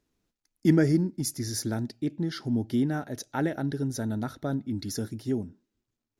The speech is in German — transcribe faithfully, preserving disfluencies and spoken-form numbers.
Immerhin ist dieses Land ethnisch homogener als alle anderen seiner Nachbarn in dieser Region.